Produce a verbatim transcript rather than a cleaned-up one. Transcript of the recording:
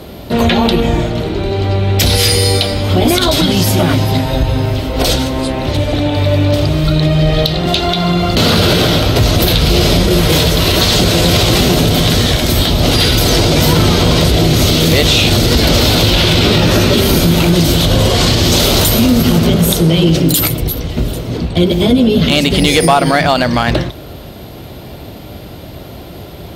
Coordinate. Now we fight. Bitch. You have been slain. An enemy has Andy, can you get bottom right? Oh, never mind.